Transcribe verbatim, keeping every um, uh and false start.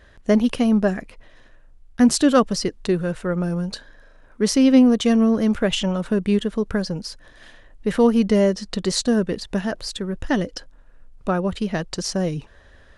Then he came back, and stood opposite to her for a moment, receiving the general impression of her beautiful presence, before he dared to disturb it, perhaps to repel it, by what he had to say.